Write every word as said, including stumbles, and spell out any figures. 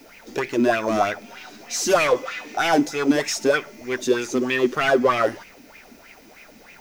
picking that lock. So, on to the next step, which is the mini pry bar.